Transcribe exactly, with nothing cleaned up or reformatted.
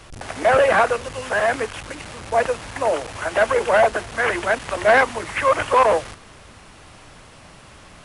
Mary had a little lamb, its fleece was white as snow, and everywhere that Mary went, the lamb was sure to go.